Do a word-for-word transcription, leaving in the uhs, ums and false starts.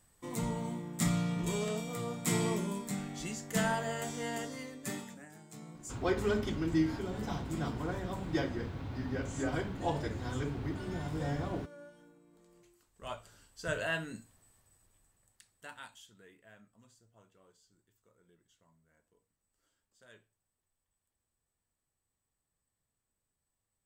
ไว้ธุรกิจมันดีขึ้นแล้วจ่ายทีหลังก็ได้ครับอย่าอย่าอย่าอย่าให้ออกจากงานเลยผมไม่มีงานแล้ว Right, so um, that actually um, I must apologise if I got the lyrics wrong there, but so